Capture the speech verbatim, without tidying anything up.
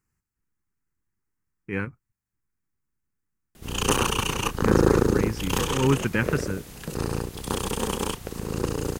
Yeah. That's crazy. What, what was the deficit?